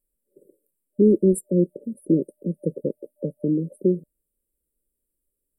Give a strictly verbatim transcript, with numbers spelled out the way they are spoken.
He is a passionate advocate of the national